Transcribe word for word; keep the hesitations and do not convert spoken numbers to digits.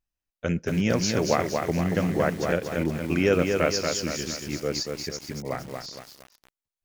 Entenia el seu art com un llenguatge i l'omplia de frases suggestives i estimulants.